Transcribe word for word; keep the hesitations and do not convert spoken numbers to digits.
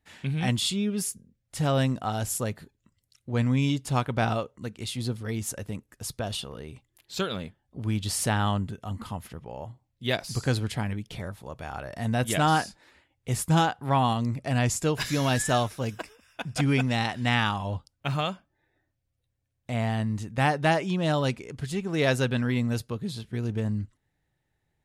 Mm-hmm. And she was telling us, like, when we talk about like issues of race, I think especially, certainly, we just sound uncomfortable. Yes. Because we're trying to be careful about it. And that's yes. not, it's not wrong. And I still feel myself like doing that now. Uh-huh. And that, that email, like, particularly as I've been reading this book, has just really been